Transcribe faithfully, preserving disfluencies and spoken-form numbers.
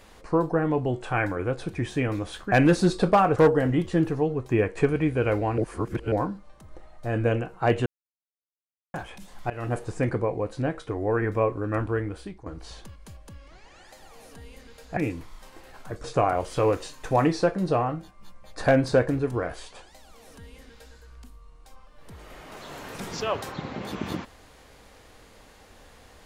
programmable timer. That's what you see on the screen. And this is Tabata. Programmed each interval with the activity that I want to perform. And then I just I don't have to think about what's next or worry about remembering the sequence. I mean, I style, so it's twenty seconds on, ten seconds of rest. So,